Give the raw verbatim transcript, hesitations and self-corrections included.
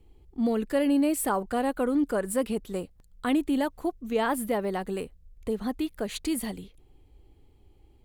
मोलकरणीने सावकाराकडून कर्ज घेतले आणि तिला खूप व्याज द्यावे लागले तेव्हा ती कष्टी झाली.